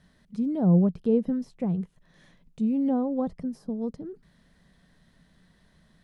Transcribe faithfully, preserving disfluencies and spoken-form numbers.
Do you know what gave him strength? Do you know what consoled him?